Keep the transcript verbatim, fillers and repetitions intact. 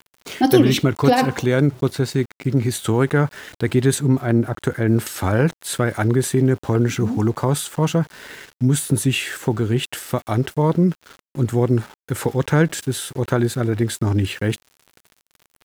Natürlich, da will ich mal kurz klar. erklären, Prozesse gegen Historiker. Da geht es um einen aktuellen Fall. Zwei angesehene polnische mhm. Holocaust-Forscher mussten sich vor Gericht verantworten und wurden verurteilt. Das Urteil ist allerdings noch nicht recht,